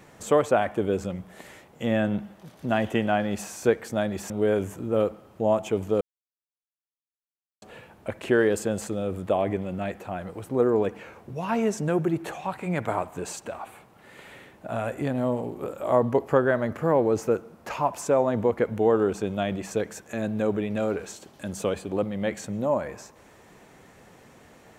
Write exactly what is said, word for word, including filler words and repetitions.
source activism in nineteen ninety-six ninety-seven with the launch of the A Curious Incident of the Dog in the Nighttime. It was literally, why is nobody talking about this stuff? Uh, you know, our book Programming Perl was the top-selling book at Borders in ninety-six, and nobody noticed. And so I said, let me make some noise.